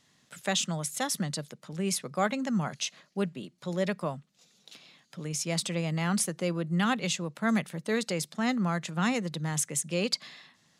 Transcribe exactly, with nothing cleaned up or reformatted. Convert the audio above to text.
Professional assessment of the police regarding the march would be political. Police yesterday announced that they would not issue a permit for Thursday's planned march via the Damascus Gate.